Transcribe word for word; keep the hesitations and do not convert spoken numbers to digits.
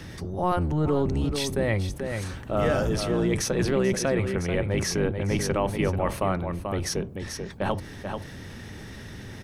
one little niche thing uh, yeah, is really exci- is really exciting for me. It makes it it makes it all feel more fun. Makes it makes it help help.